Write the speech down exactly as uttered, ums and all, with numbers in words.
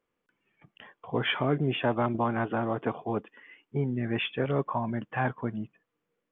خوشحال میشوم با نظرات خود این نوشته را کاملتر کنید.